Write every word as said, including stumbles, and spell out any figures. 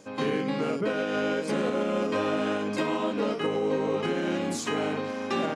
In the better land on the golden strand.